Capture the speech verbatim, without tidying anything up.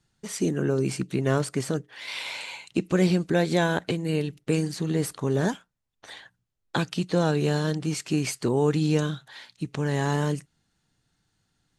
sino lo disciplinados que son. Y por ejemplo, allá en el pénsul escolar, aquí todavía dan disque historia y por allá